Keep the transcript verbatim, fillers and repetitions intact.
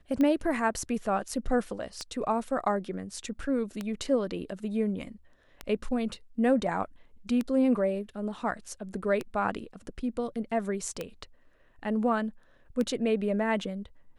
It may perhaps be thought superfluous to offer arguments to prove the utility of the Union, a point, no doubt, deeply engraved on the hearts of the great body of the people in every state, and one which, it may be imagined,